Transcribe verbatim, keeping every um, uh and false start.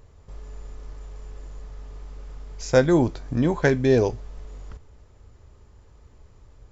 салют нюхай белл